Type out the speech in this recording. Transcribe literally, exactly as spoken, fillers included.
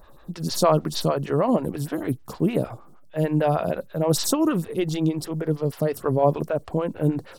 to decide which side you're on. It was very clear. And uh, and I was sort of edging into a bit of a faith revival at that point. And